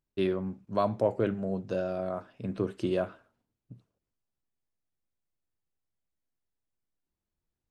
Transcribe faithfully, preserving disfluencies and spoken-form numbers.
Sì, un- va un po' quel mood eh, in Turchia.